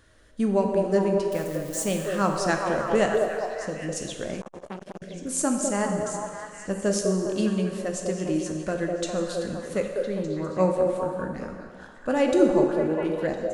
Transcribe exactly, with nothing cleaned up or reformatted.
"You won't be living together in the same house after a bit," said Missus Ray, with some sadness that those little evening festivities of buttered toast and thick cream were over for her now. "But I do hope you will be friends.